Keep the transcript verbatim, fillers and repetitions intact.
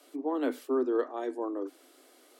We want a further Ivor